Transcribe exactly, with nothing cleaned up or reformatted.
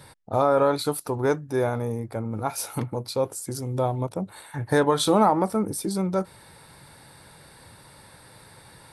اه يا راجل شفته بجد، يعني كان من احسن ماتشات السيزون ده عامة. هي برشلونة عامة السيزون ده